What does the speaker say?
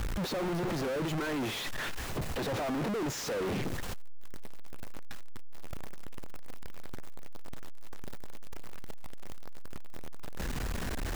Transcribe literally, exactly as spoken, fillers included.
só alguns episódios, mas o pessoal fala muito bem dessa série.